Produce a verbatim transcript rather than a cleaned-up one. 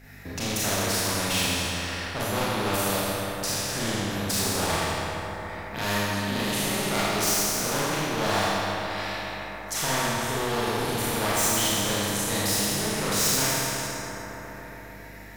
detailed explanation of what you are to clean into white. And you know, if you think about this, a lot of people are time for looking for the right solution, but then you really got to smack